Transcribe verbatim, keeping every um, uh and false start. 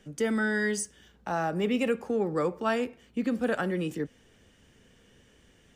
dimmers, uh, maybe get a cool rope light. You can put it underneath your